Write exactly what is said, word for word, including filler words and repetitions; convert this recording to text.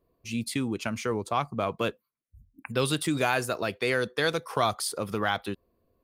G two, which I'm sure we'll talk about. But those are two guys that like they are they're the crux of the Raptors.